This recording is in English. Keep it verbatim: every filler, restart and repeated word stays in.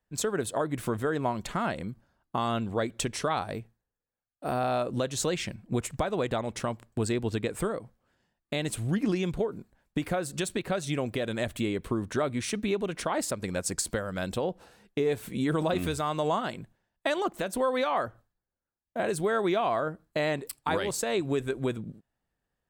conservatives argued for a very long time on right to try uh, legislation, which, by the way, Donald Trump was able to get through. And it's really important because just because you don't get an F D A-approved drug, you should be able to try something that's experimental if your life mm. is on the line. And look, that's where we are. That is where we are. And I right. will say with with